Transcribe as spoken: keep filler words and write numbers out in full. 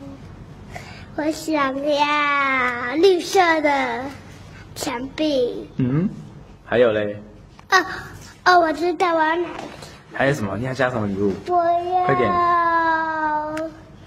我想要绿色的墙壁。嗯，还有嘞？哦哦，我知道我要哪个。还有什么？你要加什么礼物？我要。快点。